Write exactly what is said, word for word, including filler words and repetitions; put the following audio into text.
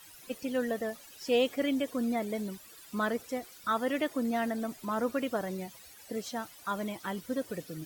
വയറ്റിലുള്ളത് ശേഖറിന്റെ കുഞ്ഞല്ലെന്നും മറിച്ച് അവരുടെ കുഞ്ഞാണെന്നും മറുപടി പറഞ്ഞ് തൃഷ അവനെ അത്ഭുതപ്പെടുത്തുന്നു.